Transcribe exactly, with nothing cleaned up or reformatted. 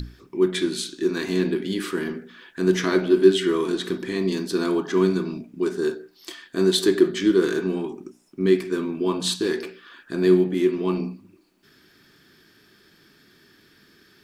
which is in the hand of Ephraim, and the tribes of Israel his companions, and I will join them with it, and the stick of Judah, and will make them one stick, and they will be in one